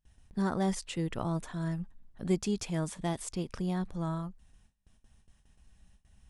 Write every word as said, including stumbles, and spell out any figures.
Not less true to all time are the details of that stately epilogue.